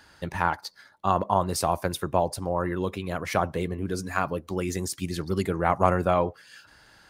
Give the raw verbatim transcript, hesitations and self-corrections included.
impact um, on this offense for Baltimore. You're looking at Rashad Bateman, who doesn't have like blazing speed. He's a really good route runner, though.